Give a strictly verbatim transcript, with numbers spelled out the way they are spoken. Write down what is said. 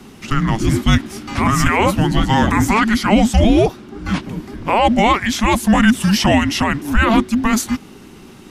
Steht das. Respekt. Das ja, muss man so sagen. Das sage ich auch so. Aber ich lasse mal die Zuschauer entscheiden. Wer hat die besten